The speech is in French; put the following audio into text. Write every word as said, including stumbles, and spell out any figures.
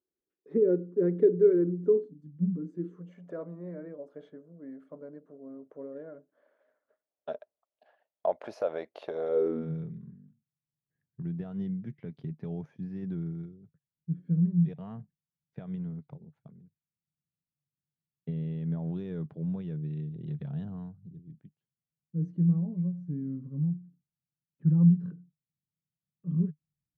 Et un un quatre deux à la mi-temps, tu te dis: «Bon, bah, c'est foutu, terminé, allez, rentrez chez vous et fin d'année pour, heu, pour le Real». Ouais. En plus avec, hem, le dernier but là qui a été refusé de Fermin. Perin, Fermin, ouais, pardon, Fermin. Et mais en vrai, heu, pour moi, il y avait il y avait rien, hein, il y avait but. Bah, ce qui est marrant, genre, c'est, heu, vraiment que l'arbitre ref